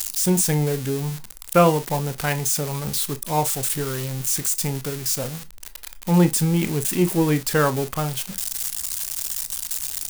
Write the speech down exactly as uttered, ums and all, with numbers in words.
sensing their doom, fell upon the tiny settlements with awful fury in sixteen thirty-seven, only to meet with equally terrible punishment.